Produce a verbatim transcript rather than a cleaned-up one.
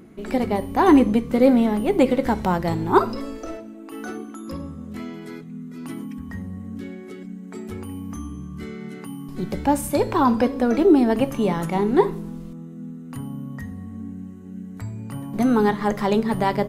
කරගත්තා. අනිත් බිත්තරේ මේ වගේ දෙකට කපා ගන්නවා. ඊට පස්සේ පාන් පෙත්ත උඩින් මේ වගේ තියාගන්න. දැන් මම අර කලින් හදාගත්ත